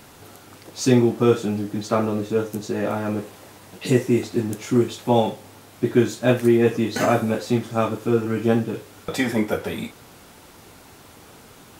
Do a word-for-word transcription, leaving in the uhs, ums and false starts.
single person who can stand on this earth and say I am an atheist in the truest form, because every atheist that I've met seems to have a further agenda. Do you think that the